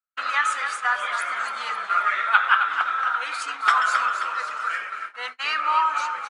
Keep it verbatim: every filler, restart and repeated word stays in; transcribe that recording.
Ya se está destruyendo. Es imposible. Tenemos